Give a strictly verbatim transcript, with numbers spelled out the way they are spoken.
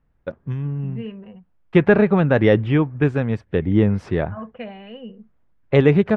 Mm, Dime. ¿qué te recomendaría yo desde mi experiencia? Ok. El eje